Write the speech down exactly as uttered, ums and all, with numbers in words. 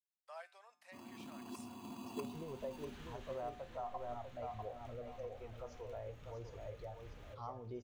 Daido'nun Thank You şarkısı. Specially होता है कि हर कभी आप तक का अपना अपना मतलब एक इंटरेस्ट होता है, वॉइस होता है क्या हाँ मुझे